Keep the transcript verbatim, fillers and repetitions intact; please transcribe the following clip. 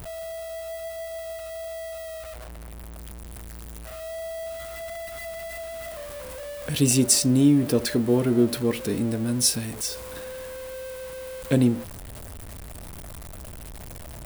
Er is iets nieuws dat geboren wilt worden in de mensheid. Een